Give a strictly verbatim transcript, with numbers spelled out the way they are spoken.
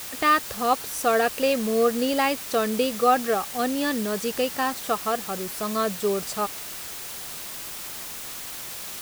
एउटा थप सडकले मोर्नीलाई चण्डीगढ र अन्य नजिकैका सहरहरूसँग जोड्छ।